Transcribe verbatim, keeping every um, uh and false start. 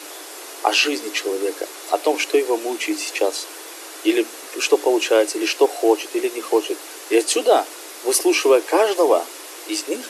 о жизни человека, о том, что его мучает сейчас, или что получается, или что хочет, или не хочет. И отсюда, выслушивая каждого из них,